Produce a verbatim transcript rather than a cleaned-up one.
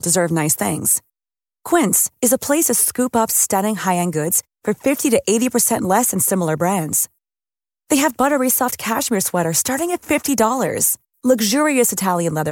deserve nice things. Quince is a place to scoop up stunning high-end goods for fifty to eighty percent less than similar brands. They have buttery soft cashmere sweaters starting at fifty dollars, luxurious Italian leather